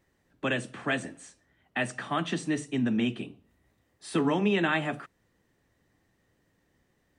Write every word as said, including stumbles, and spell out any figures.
but as presence, as consciousness in the making. Saromi and I have